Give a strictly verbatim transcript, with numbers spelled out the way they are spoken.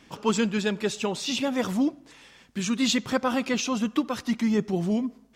Je vais poser une deuxième question. Si je viens vers vous, puis je vous dis, j'ai préparé quelque chose de tout particulier pour vous,